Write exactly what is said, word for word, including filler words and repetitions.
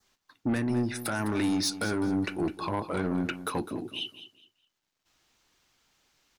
Many families owned or part-owned cobbles.